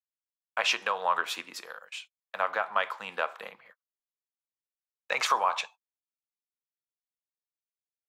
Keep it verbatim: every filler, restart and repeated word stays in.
I should no longer see these errors. And I've got my cleaned up name here. Thanks for watching.